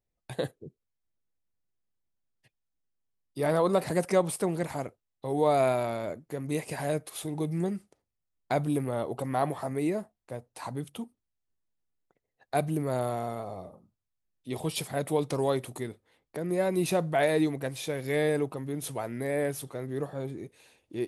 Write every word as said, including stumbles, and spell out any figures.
يعني هقول لك حاجات كده بسيطة من غير حرق. هو كان بيحكي حياة سول جودمان قبل ما، وكان معاه محامية كانت حبيبته، قبل ما يخش في حياة والتر وايت وكده. كان يعني شاب عادي وما كانش شغال، وكان بينصب على الناس، وكان بيروح ي-